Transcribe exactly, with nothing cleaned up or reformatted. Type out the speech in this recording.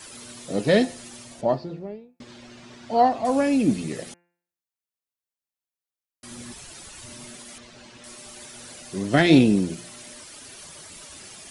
Okay? Horses range or a reindeer. Vain.